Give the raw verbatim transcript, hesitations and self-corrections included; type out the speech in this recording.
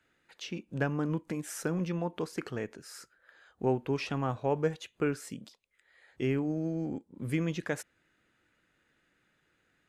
Arte da manutenção de motocicletas. O autor chama Robert Pirsig. Eu vi uma indicação